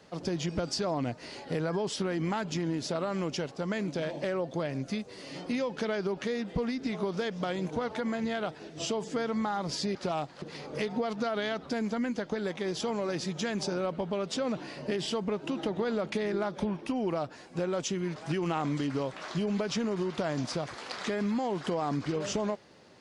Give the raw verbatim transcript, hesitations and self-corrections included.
partecipazione e le vostre immagini saranno certamente eloquenti, io credo che il politico debba in qualche maniera soffermarsi e guardare attentamente a quelle che sono le esigenze della popolazione e soprattutto quella che è la cultura della civiltà di un ambito, di un bacino d'utenza che è molto ampio. Sono